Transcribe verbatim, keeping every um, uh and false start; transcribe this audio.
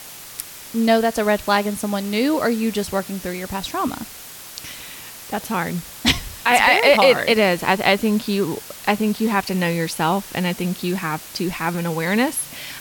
know that's a red flag in someone new, or are you just working through your past trauma? That's hard. I, I, hard. It, it is. I, I think you. I think you have to know yourself, and I think you have to have an awareness